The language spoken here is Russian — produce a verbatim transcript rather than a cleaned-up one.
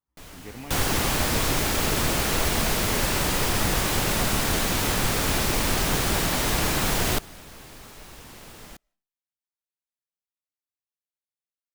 Германия.